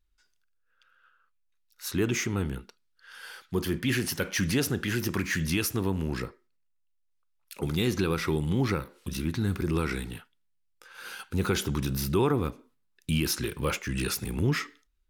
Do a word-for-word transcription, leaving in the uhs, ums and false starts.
Следующий момент. Вот вы пишете, так чудесно пишете про чудесного мужа. У меня есть для вашего мужа удивительное предложение. Мне кажется, будет здорово, если ваш чудесный муж